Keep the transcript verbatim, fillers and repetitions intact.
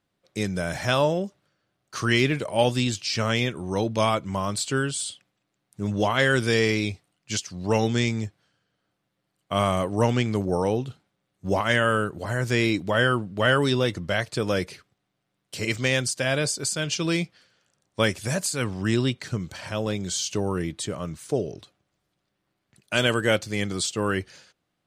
in the hell created all these giant robot monsters? And why are they just roaming, uh, roaming the world? Why are, why are they, why are, why are we like back to like caveman status essentially? Like, that's a really compelling story to unfold. I never got to the end of the story.